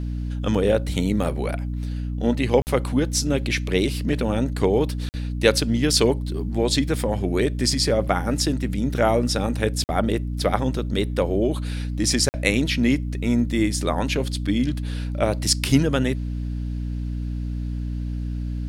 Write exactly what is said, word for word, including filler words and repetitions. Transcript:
einmal ein Thema war. Und ich habe vor kurzem ein Gespräch mit einem gehabt, der zu mir sagt, was ich davon halte. Das ist ja ein Wahnsinn, die Windralen sind halt zweihundert Meter hoch. Das ist ein Einschnitt in das Landschaftsbild. Das können wir nicht